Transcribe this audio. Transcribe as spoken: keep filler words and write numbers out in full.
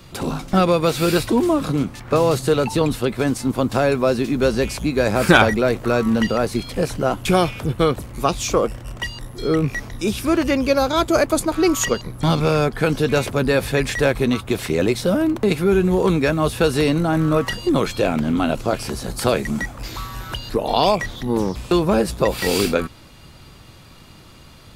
Aber was würdest du machen? Bauoszillationsfrequenzen von teilweise über sechs Gigahertz ja. bei gleichbleibenden dreißig Tesla. Tja, was schon. Ähm, ich würde den Generator etwas nach links rücken. Aber könnte das bei der Feldstärke nicht gefährlich sein? Ich würde nur ungern aus Versehen einen Neutrino-Stern in meiner Praxis erzeugen. Ja. Hm. Du weißt doch, worüber...